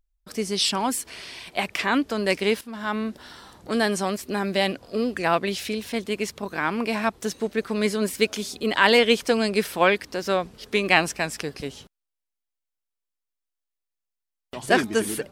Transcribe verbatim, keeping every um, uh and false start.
diese Chance erkannt und ergriffen haben. Und ansonsten haben wir ein unglaublich vielfältiges Programm gehabt. Das Publikum ist uns wirklich in alle Richtungen gefolgt. Also ich bin ganz, ganz glücklich. Das, das